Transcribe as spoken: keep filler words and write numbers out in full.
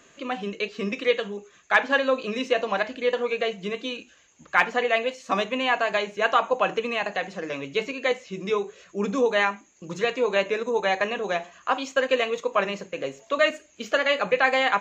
कि मैं हिंद, एक हिंदी क्रिएटर हूँ। काफ़ी सारे लोग इंग्लिश या तो मराठी क्रिएटर हो गए गाइस, जिन्हें की काफ़ी सारी लैंग्वेज समझ में नहीं आता गाइस, या तो आपको पढ़ते भी नहीं आता काफ़ी सारी लैंग्वेज, जैसे कि गाइस हिंदी हो, उर्दू हो गया, गुजराती हो गया, तेलुगु हो गया, कन्नड़ हो गया। आप इस तरह के लैंग्वेज को पढ़ नहीं सकते गाइस। तो गाइस इस तरह का एक अपडेट आ गया है।